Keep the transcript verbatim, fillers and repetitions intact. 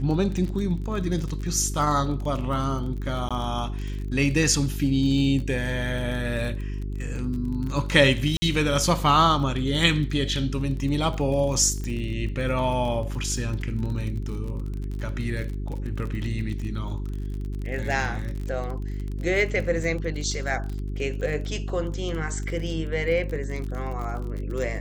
un momento in cui un po' è diventato più stanco, arranca, le idee sono finite, ehm, ok, vive della sua fama, riempie centoventimila posti, però forse è anche il momento di capire i propri limiti, no? Esatto. Eh... Goethe per esempio diceva che eh, chi continua a scrivere, per esempio, no, lui è